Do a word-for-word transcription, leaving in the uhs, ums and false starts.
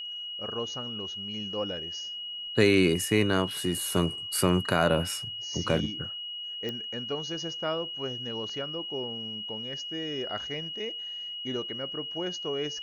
rozan los mil dólares. Sí, sí, no, sí, son, son caras, son Sí, caritas. en- entonces he estado pues negociando con, con este agente y lo que me ha propuesto es